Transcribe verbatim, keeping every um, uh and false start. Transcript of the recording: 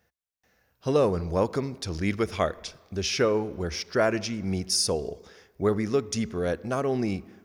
Hello and welcome to Lead with Heart, the show where strategy meets soul, where we look deeper at not only